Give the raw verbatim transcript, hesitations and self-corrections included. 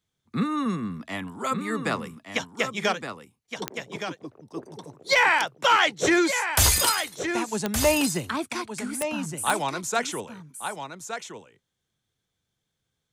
Mmm, and rub mm, your belly. And yeah, yeah, you got it. Belly. Yeah, yeah, you got it. Yeah, bye, Juice. Yeah, bye, Juice. That was amazing. I've got that was goosebumps. amazing. I want him sexually. Goosebumps. I want him sexually.